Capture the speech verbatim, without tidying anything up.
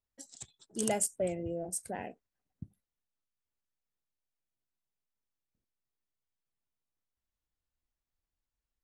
y las pérdidas, claro.